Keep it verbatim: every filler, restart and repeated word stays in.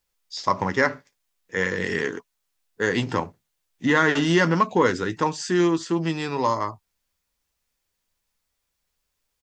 Sabe como é que é? É, é, então. E aí é a mesma coisa. Então, se, o- se o menino lá.